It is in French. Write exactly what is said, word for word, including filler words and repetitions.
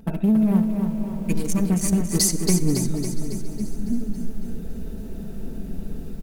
Paris et les ambassades de ces pays.